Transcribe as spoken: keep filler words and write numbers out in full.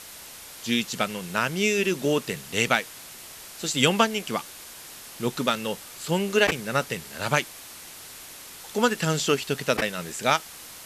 じゅういちばんのナミュール ごてんゼロ 倍、そしてよんばん人気はろくばんのソングライン ななてんなな 倍。ここまで単勝一桁台なんですが、